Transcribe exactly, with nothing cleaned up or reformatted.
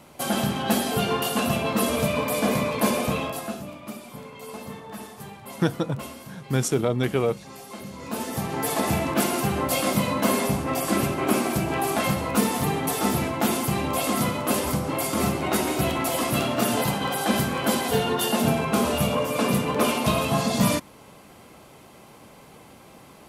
Mesela ne kadar?